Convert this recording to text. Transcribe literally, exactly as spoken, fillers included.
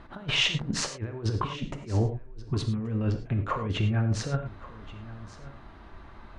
I shouldn't say there was a great deal, was Marilla's encouraging answer.